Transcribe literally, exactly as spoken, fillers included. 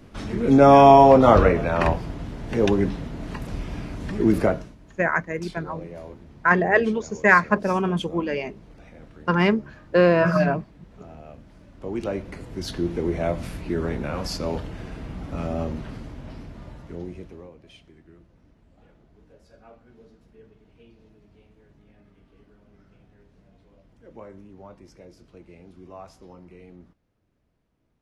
No, not right now. Yeah, we're we've got ساعة تقريبا أو على الأقل نص ساعة حتى لو أنا مشغولة يعني. تمام. آه. But we like this group that we have here right now, so um, you know, we hit the road. This should be the group. With that said, how good was it to be able to get Hayden into the game here at the end and get Gabriel into the game here at the end as well? Yeah, well, you want these guys to play games. We lost the one game